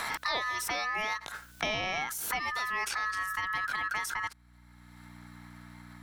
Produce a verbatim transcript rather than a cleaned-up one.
Oh, so yeah. Uh, some of those weird challenges that have been put in place by the